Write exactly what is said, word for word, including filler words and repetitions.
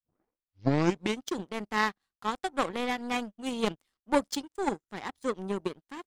Với biến chủng Delta có tốc độ lây lan nhanh, nguy hiểm, buộc chính phủ phải áp dụng nhiều biện pháp